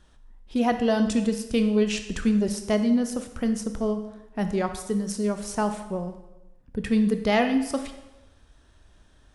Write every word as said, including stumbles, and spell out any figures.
He had learned to distinguish between the steadiness of principle and the obstinacy of self-will, between the darings of